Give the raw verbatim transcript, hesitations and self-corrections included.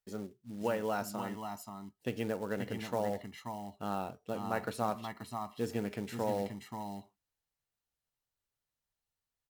and way less way on less on thinking that we're going to control control uh, like uh, Microsoft Microsoft is going to control control